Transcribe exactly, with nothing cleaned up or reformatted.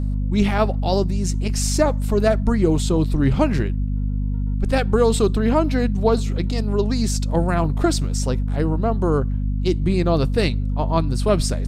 we have all of these except for that Brioso three hundred. But that Brioso three hundred was, again, released around Christmas. Like, I remember it being on the thing, on this website.